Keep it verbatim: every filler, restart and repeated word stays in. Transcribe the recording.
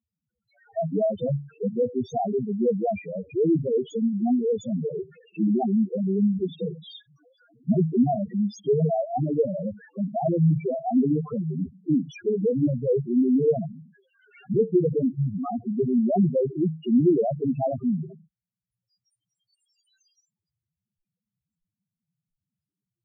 Biasa, seperti selalu dia biasa, very very similar assembly to one of the United States. Most Americans still are unaware that Biden and the Ukraine each were given a vote in the U N. This would have been tantamount to giving one vote each to New York and California.